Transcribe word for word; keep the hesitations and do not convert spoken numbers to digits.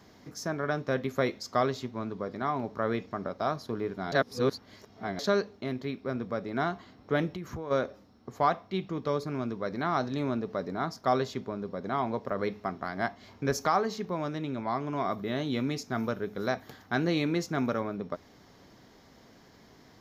Six hundred and thirty five scholarship வந்து பார்த்தீங்கன்னா அவங்க ப்ரொவைட் பண்ணுறதா சொல்லியிருக்காங்க. ஸ்பெஷல் என்ட்ரி வந்து பார்த்தீங்கன்னா twenty four forty two thousand வந்து பார்த்தீங்கன்னா அதுலேயும் வந்து பார்த்தீங்கன்னா ஸ்காலர்ஷிப் வந்து பார்த்தீங்கன்னா அவங்க ப்ரொவைட் பண்ணுறாங்க. இந்த ஸ்காலர்ஷிப்பை வந்து நீங்கள் வாங்கணும் அப்படின்னா எம்எஸ் நம்பர் இருக்குல்ல, அந்த எம்எஸ் நம்பரை வந்து